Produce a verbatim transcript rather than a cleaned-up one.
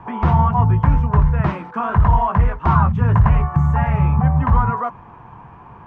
beyond all the usual things, cause all hip-hop just ain't the same. If you're gonna rap